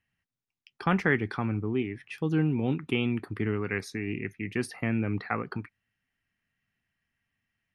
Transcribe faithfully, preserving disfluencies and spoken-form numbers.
Contrary to common belief, children won't gain computer literacy if you just hand them tablet computers.